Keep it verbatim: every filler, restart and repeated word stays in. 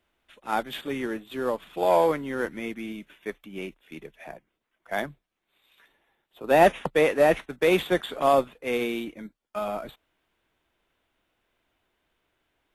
obviously you're at zero flow and you're at maybe fifty-eight feet of head. Okay, so that's ba that's the basics of a uh,